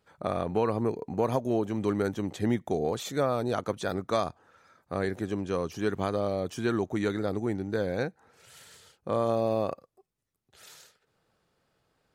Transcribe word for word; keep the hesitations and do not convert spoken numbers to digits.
아, 뭘 하면, 뭘 하고 좀 놀면 좀 재밌고 시간이 아깝지 않을까. 아, 이렇게 좀 저 주제를 받아, 주제를 놓고 이야기를 나누고 있는데, 아,